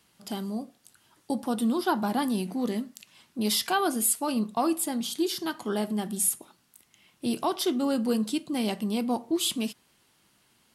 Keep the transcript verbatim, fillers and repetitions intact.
temu u podnóża Baraniej Góry mieszkała ze swoim ojcem śliczna królewna Wisła. Jej oczy były błękitne jak niebo, uśmiech